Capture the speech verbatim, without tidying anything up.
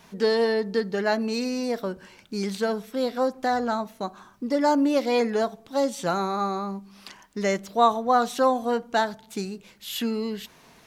de, de, de la myrrhe. Ils offrirent à l'enfant de la myrrhe et leur présent. Les trois rois sont repartis sous